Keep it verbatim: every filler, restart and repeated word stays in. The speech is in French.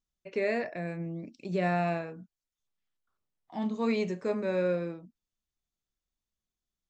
que euh, il y a Android comme euh,